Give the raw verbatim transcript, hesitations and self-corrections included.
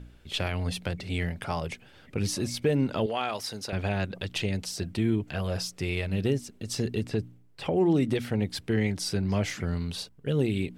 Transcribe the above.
I only spent a year in college, but it's it's been a while since I've had a chance to do L S D, and it is it's a, it's a totally different experience than mushrooms. Really,